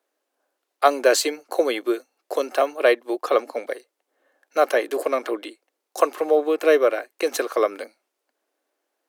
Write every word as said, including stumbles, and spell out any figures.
आं दासिम खमैबो खनथाम राइड बुक खालामखांबाय, नाथाय दुखुनांथाव दि खनफ्रोमावबो ड्राइभारा केन्सेल खालामदों।